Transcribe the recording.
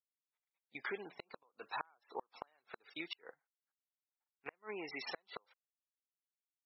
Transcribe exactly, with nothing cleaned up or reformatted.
You couldn't think about the past or plan for the future. Memory is essential